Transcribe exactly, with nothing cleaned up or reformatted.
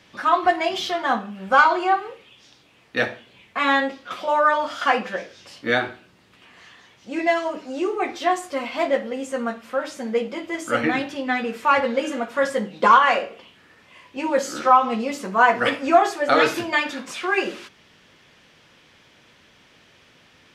combination of Valium yeah. and chloral hydrate. Yeah. You know, you were just ahead of Lisa McPherson. They did this right. in nineteen ninety-five, and Lisa McPherson died. You were strong and you survived. Right. Yours was, was nineteen ninety-three.